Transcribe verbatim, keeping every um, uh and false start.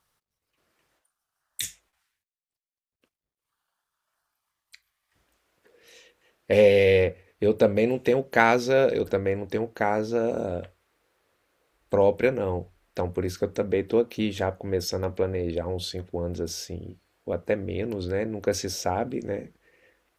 É, eu também não tenho casa, eu também não tenho casa própria, não. Então, por isso que eu também estou aqui já começando a planejar uns cinco anos assim, ou até menos, né? Nunca se sabe, né?